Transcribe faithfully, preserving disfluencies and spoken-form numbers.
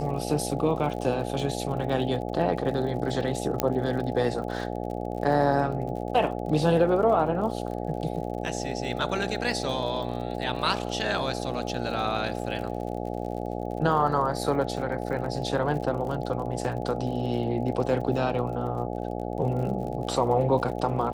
con lo stesso go-kart facessimo una gara io e te, credo che mi bruceresti proprio a livello di peso. Ehm, però bisognerebbe provare, no? Eh sì sì, ma quello che hai preso mh, è a marce o è solo accelera e frena? No, no, è solo accelera e frena. Sinceramente al momento non mi sento di, di poter guidare un, un, insomma, un go-kart a marcia.